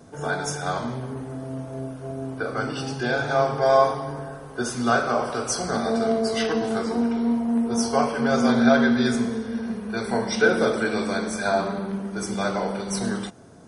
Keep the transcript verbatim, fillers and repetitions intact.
meines Herrn, der aber nicht der Herr war, dessen Leib er auf der Zunge hatte und zu schlucken versuchte. Das war vielmehr sein Herr gewesen, der vom Stellvertreter seines Herrn, dessen Leib er auf der Zunge trug.